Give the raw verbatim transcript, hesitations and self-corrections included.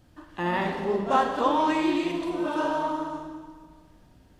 Un gros battant il y trouva